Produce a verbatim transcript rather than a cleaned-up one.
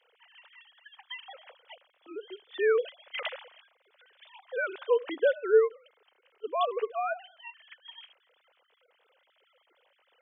Two. Just go feed that through the bottom of the pot.